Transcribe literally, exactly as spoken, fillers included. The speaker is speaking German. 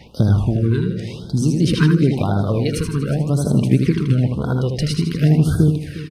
äh, holen. Die sind nicht illegal, aber jetzt hat man irgendwas entwickelt oder noch eine andere Technik eingeführt,